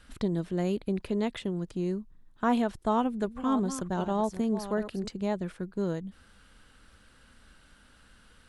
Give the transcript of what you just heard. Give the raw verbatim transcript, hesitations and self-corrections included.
Often of late, in connection with you, I have thought of the promise about all things working together for good.